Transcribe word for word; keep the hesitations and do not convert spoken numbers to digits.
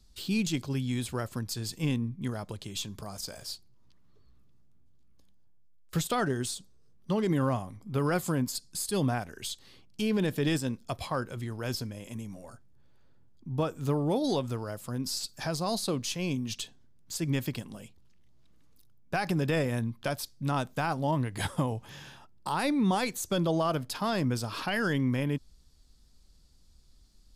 strategically use references in your application process. For starters, don't get me wrong, the reference still matters, even if it isn't a part of your resume anymore. But the role of the reference has also changed significantly. Back in the day, and that's not that long ago, I might spend a lot of time as a hiring manager